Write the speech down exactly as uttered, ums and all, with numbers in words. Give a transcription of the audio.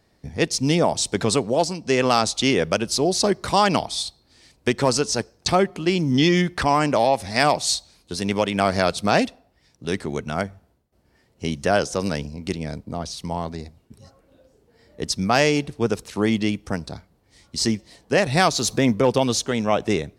It's neos because it wasn't there last year, but it's also kainos because it's a totally new kind of house. Does anybody know how it's made? Luca would know. He does, doesn't he? I'm getting a nice smile there. It's made with a three D printer. You see, that house is being built on the screen right there.